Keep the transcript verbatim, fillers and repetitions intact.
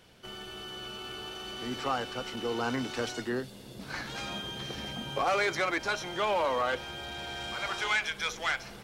Can you try a touch-and-go landing to test the gear? Well, I think it's going to be touch and go, all right. My number two engine just went.